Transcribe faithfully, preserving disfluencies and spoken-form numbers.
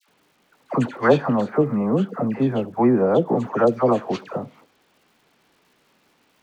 Construeixen els seus nius en tiges buides o en forats de la fusta.